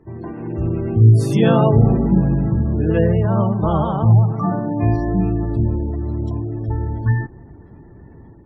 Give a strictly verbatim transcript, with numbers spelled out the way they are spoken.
Si aún le amas,